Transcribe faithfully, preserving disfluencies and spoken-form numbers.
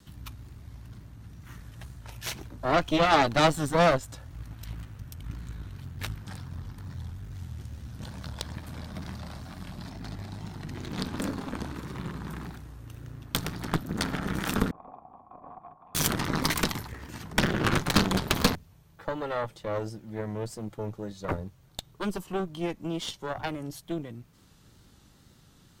Ach ja, das ist es. Kommen auf Charles, wir müssen pünktlich sein. Unser Flug geht nicht vor einen Stunde.